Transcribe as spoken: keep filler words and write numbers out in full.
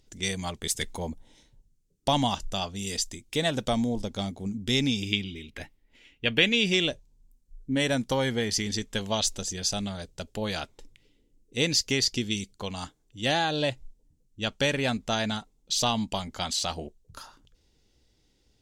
gmail piste com pamahtaa viesti keneltäpä muultakaan kuin Benny Hilliltä. Ja Benny Hill meidän toiveisiin sitten vastasi ja sanoi, että pojat, ensi keskiviikkona jäälle ja perjantaina Sampan kanssa hukkaan.